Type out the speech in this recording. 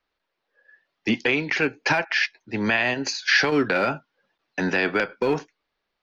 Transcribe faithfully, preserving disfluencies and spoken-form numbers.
The angel touched the man's shoulder, and they were both